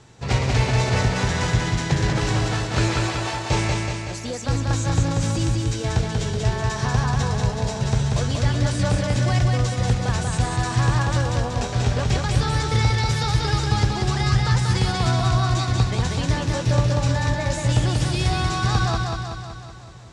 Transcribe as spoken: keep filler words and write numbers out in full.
Los días van pasando sin día mirado, olvidando los recuerdos del pasado. Lo que pasó entre nosotros fue pura pasión, pero al final fue todo una desilusión.